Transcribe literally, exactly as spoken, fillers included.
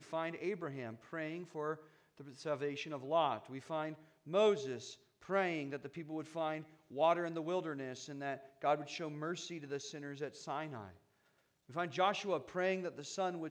We find Abraham praying for the salvation of Lot. We find Moses praying that the people would find water in the wilderness and that God would show mercy to the sinners at Sinai. We find Joshua praying that the sun would